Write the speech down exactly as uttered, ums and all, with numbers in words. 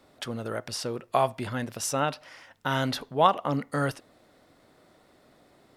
to another episode of Behind the Facade. And what on earth